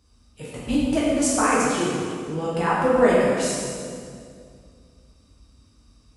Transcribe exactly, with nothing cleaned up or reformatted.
If the Pink Kitten despises you, look out for breakers.